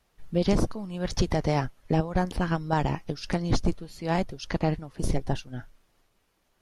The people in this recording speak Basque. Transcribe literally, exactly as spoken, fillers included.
Berezko unibertsitatea, laborantza ganbara, euskal instituzioa eta euskararen ofizialtasuna.